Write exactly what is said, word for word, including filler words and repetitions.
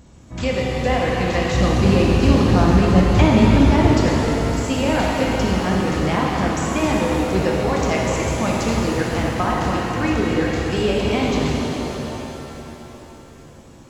Give it better conventional V eight fuel economy than any competitor. Sierra fifteen hundred now comes standard with the Vortec six point two liter and five point three liter V eight engine.